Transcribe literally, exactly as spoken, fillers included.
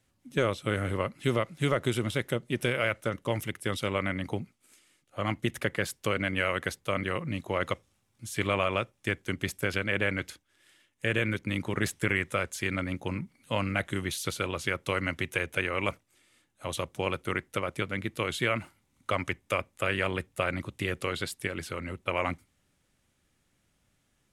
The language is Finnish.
Joo, se on ihan hyvä, hyvä, hyvä kysymys. Ehkä itse ajattelen, että konflikti on sellainen niin kuin, on pitkäkestoinen ja oikeastaan jo niin kuin aika sillä lailla tiettyyn pisteeseen edennyt, edennyt niin kuin ristiriita, että siinä niin kuin on näkyvissä sellaisia toimenpiteitä, joilla osapuolet yrittävät jotenkin toisiaan kampittaa tai jallittaa niin kuin tietoisesti, eli se on nyt tavallaan